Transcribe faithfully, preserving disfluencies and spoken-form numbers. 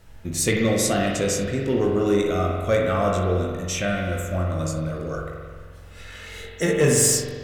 signal scientists, and people were really um, quite knowledgeable in, in sharing their formulas and their work. Is